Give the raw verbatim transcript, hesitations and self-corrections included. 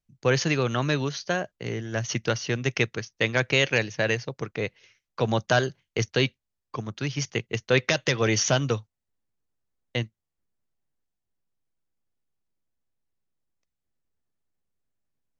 por eso digo, no me gusta eh, la situación de que pues tenga que realizar eso, porque como tal estoy, como tú dijiste, estoy categorizando. en-